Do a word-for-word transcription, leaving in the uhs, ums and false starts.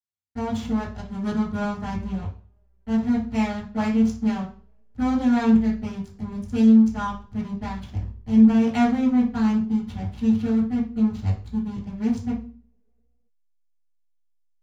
fell short of the little girl's ideal, and her hair, white as snow, curled around her face in the same soft, pretty fashion, and by every refined feature she showed her kinship to the aristocratic